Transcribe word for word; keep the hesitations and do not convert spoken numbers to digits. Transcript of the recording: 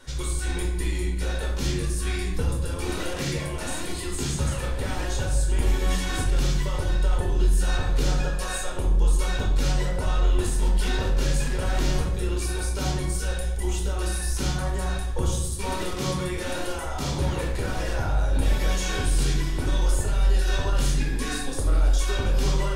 Пусти менты, когда привет свит, автоудария насветился со стакана жасмин. Изгородовала улица, града пацану позна токаня, палили смокила без края. Bili smo stanice, puštali su sanja, ošli smo do Novog grada, a more kraja. Ne kažem si, novo sranje dolazi, mi smo smrad što ne prolazi.